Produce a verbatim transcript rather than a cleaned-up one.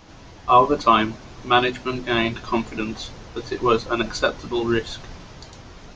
Over time, management gained confidence that it was an acceptable risk.